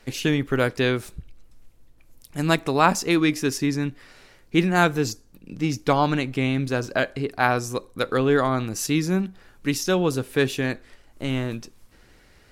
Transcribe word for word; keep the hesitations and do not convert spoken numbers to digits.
extremely productive. And like the last eight weeks of the season, he didn't have this these dominant games as as the earlier on in the season, but he still was efficient. And